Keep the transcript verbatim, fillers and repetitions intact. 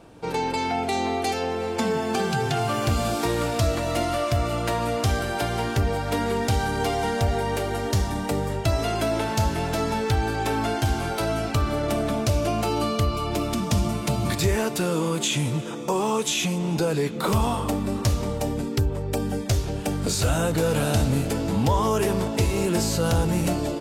Где-то очень, очень далеко, за горами, морем и лесами,